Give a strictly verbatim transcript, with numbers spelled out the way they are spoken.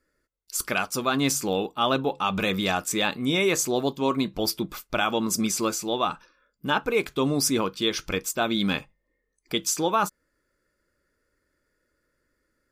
Skracovanie slov alebo abreviácia nie je slovotvorný postup v pravom zmysle slova. Napriek tomu si ho tiež predstavíme. Keď slová